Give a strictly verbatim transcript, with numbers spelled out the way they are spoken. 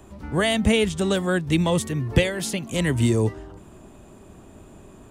Rampage delivered the most embarrassing interview